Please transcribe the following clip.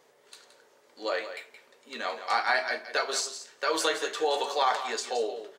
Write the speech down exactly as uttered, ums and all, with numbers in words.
like, you know, I, I, I that was that was like the twelve o'clock-iest hold